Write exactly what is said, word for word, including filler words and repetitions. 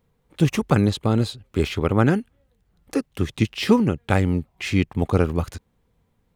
تُہۍ چھِوٕ پننِس پانس پیشور ونان تہٕ تُہۍ تہِ چھِوٕ نہٕ ٹایِم شیٖٹ مُقرر وقتہٕ